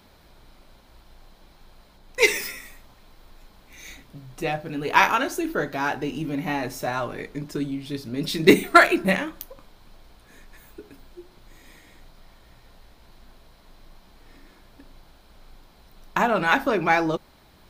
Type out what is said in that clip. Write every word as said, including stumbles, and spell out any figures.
Definitely. I honestly forgot they even had salad until you just mentioned it right now. I don't know. I feel like my local